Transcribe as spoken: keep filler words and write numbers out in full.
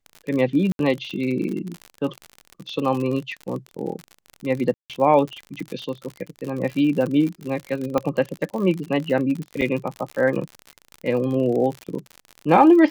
para minha vida, né, de tanto profissionalmente quanto minha vida pessoal, tipo de pessoas que eu quero ter na minha vida, amigos, né, que às vezes acontece até com amigos, né, de amigos quererem passar a perna é, um no outro. Na universidade